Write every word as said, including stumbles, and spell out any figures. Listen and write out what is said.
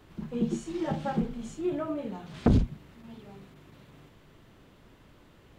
Et ici, la femme est ici et l'homme est là. Voyons.